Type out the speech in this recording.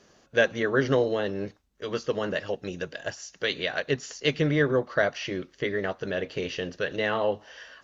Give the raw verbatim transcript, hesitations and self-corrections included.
that the original one, it was the one that helped me the best. But yeah, it's it can be a real crapshoot figuring out the medications. But now